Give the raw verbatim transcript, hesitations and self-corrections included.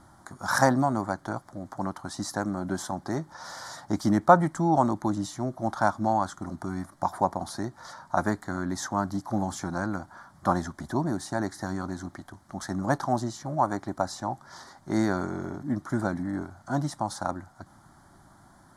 réellement novateur pour, pour notre système de santé et qui n'est pas du tout en opposition, contrairement à ce que l'on peut parfois penser, avec les soins dits conventionnels dans les hôpitaux, mais aussi à l'extérieur des hôpitaux. Donc c'est une vraie transition avec les patients et euh, une plus-value indispensable.